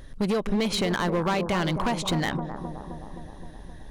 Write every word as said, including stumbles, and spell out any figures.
With your permission, I will ride down and question them.